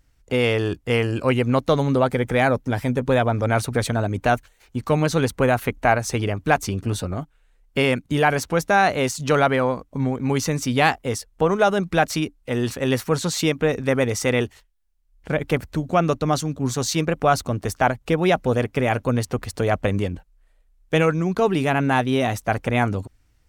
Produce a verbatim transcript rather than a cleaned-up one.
el, el, oye, no todo el mundo va a querer crear o la gente puede abandonar su creación a la mitad y cómo eso les puede afectar a seguir en Platzi incluso, ¿no? Eh, y la respuesta es, yo la veo muy, muy sencilla, es, por un lado en Platzi, el, el esfuerzo siempre debe de ser el que tú cuando tomas un curso siempre puedas contestar qué voy a poder crear con esto que estoy aprendiendo. Pero nunca obligar a nadie a estar creando.